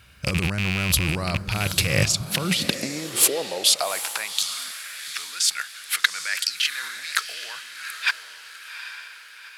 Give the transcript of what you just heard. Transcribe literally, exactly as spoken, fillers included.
of the Random Realms with Rob podcast. First and foremost, I'd like to thank you, the listener, for coming back each and every week or